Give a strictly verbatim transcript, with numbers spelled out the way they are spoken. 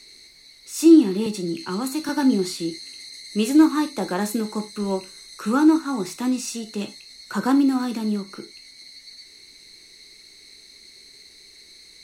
深夜れいじに合わせ鏡をし、水の入ったガラスのコップを桑の葉を下に敷いて鏡の間に置く。